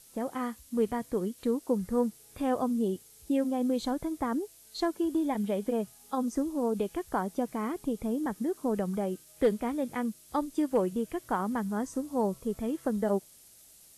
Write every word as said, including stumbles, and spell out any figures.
cháu A, mười ba tuổi, trú cùng thôn. Theo ông Nhị, chiều ngày mười sáu tháng tám, sau khi đi làm rẫy về, ông xuống hồ để cắt cỏ cho cá thì thấy mặt nước hồ động đậy, tưởng cá lên ăn. Ông chưa vội đi cắt cỏ mà ngó xuống hồ thì thấy phần đầu